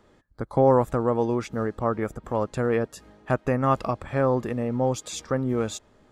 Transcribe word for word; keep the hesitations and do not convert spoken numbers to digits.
the core of the Revolutionary Party of the Proletariat, had they not upheld in a most strenuous